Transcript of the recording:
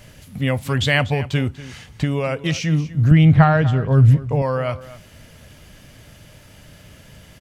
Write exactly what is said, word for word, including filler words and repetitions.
you know, for example, to to uh, issue green cards or or, or uh,